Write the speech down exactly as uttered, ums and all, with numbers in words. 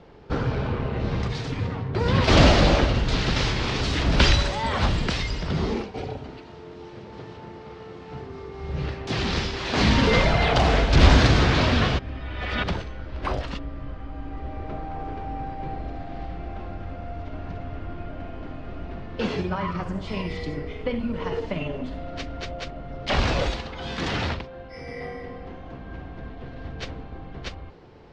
If life hasn't changed you, then you have failed.